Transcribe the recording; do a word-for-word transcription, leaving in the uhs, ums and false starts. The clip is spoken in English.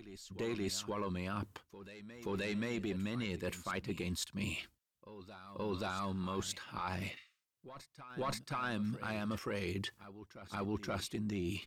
daily swallow me up, for they may be many that fight against me. O Thou Most High, what time I am afraid, I will trust in Thee.